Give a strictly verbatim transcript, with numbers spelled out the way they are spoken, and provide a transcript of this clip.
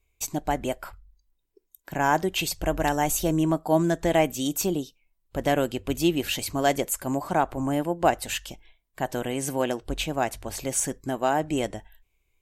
на побег. Крадучись, пробралась я мимо комнаты родителей, по дороге подивившись молодецкому храпу моего батюшки, который изволил почевать после сытного обеда,